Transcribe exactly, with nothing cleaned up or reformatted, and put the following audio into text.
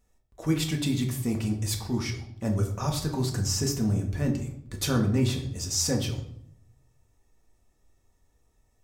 Quick strategic thinking is crucial, and with obstacles consistently impending, determination is essential.